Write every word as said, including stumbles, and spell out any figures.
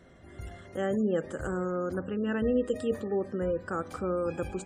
Нет, например, они не такие плотные, как, допустим,